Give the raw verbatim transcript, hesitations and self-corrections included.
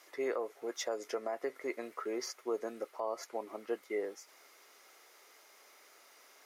of which has dramatically increased within the past one hundred years.